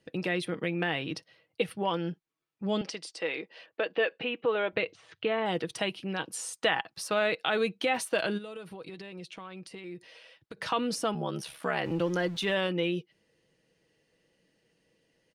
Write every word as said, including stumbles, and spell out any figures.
engagement ring made if one wanted to, but that people are a bit scared of taking that step. So I, I would guess that a lot of what you're doing is trying to become someone's friend on their journey